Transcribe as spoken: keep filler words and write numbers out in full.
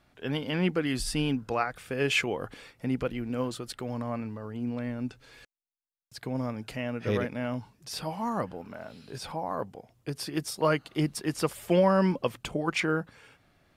Any anybody who's seen Blackfish or anybody who knows what's going on in Marineland, what's going on in Canada Hate right it. now, it's horrible, man. It's horrible. It's it's like it's it's a form of torture